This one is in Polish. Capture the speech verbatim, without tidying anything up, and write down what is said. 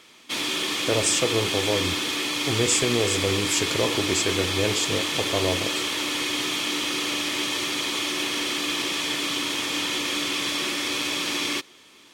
Teraz szedłem powoli, umyślnie zwolniwszy kroku, by się wewnętrznie opanować.